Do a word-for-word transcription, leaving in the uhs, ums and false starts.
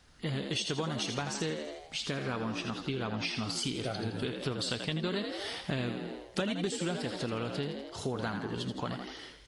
اشتباه نشه، بحث بیشتر روانشناختی و روانشناسی تو اضطراب ساکن داره، ولی به صورت اختلالات خوردن بروز میکنه.